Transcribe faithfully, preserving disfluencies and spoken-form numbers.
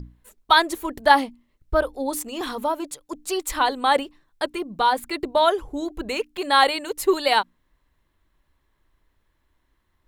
ਪੰਜ ਫੁੱਟ ਦਾ ਹੈ ਪਰ ਉਸ ਨੇ ਹਵਾ ਵਿੱਚ ਉੱਚੀ ਛਾਲ ਮਾਰੀ ਅਤੇ ਬਾਸਕਟਬਾਲ ਹੂਪ ਦੇ ਕੀਨਾਰੇ ਨੂੰ ਛੂਹ ਲਿਆ।